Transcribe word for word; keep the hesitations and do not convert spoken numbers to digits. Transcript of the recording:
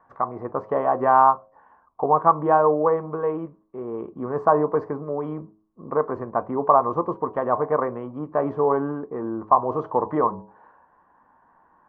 camisetas que hay allá, cómo ha cambiado Wembley eh, y un estadio pues que es muy representativo para nosotros porque allá fue que René Higuita hizo el, el famoso escorpión.